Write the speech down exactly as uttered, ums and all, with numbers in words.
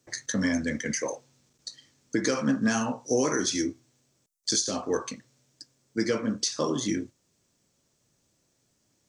command and control. The government now orders you to stop working. The government tells you